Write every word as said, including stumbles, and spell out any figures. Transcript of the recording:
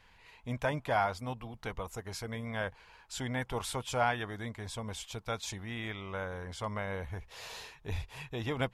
In tal caso, non tutte, perché se in, eh, sui network sociali vedo che insomma società civile, insomma, eh, eh, una,